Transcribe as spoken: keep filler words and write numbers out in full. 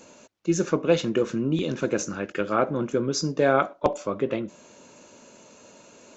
Diese Verbrechen dürfen nie in Vergessenheit geraten, und wir müssen der Opfer gedenken.